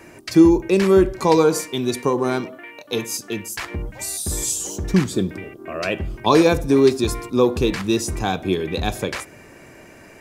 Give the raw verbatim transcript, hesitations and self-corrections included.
To invert colors in this program, it's it's too simple, all right? All you have to do is just locate this tab here, the effects.